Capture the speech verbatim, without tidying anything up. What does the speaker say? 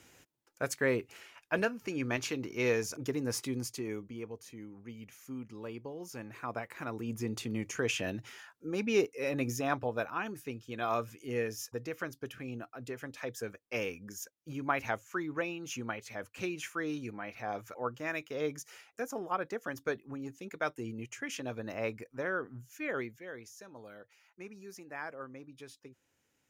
That's great. Another thing you mentioned is getting the students to be able to read food labels and how that kind of leads into nutrition. Maybe an example that I'm thinking of is the difference between different types of eggs. You might have free range, you might have cage free, you might have organic eggs. That's a lot of difference. But when you think about the nutrition of an egg, they're very, very similar. Maybe using that, or maybe just think